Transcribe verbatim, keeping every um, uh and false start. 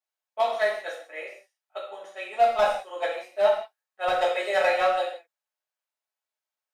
Pocs anys després, aconseguí la plaça d'organista de la Capella Reial de